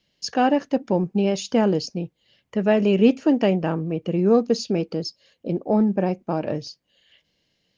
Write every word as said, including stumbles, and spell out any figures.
skadig te pomp nie herstel is nie, terwyl die Rietfonteindam met riool besmet is en onbruikbaar is.